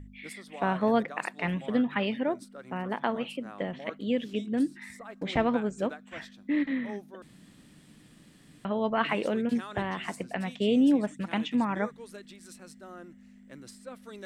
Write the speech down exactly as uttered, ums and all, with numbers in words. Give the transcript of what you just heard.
فهو ج كان المفروض إنه هيهرب، فلقى واحد فقير جدًا وشبهه بالضبط. فهو بقى هيقول له: "أنت هتبقى مكاني." وبس ما كانش معرّفه